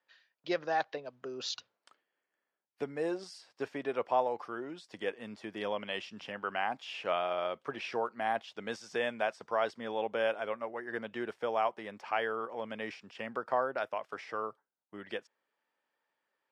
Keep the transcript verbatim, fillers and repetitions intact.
give that thing a boost. The Miz defeated Apollo Crews to get into the Elimination Chamber match. Uh, pretty short match. The Miz is in. That surprised me a little bit. I don't know what you're going to do to fill out the entire Elimination Chamber card. I thought for sure we would get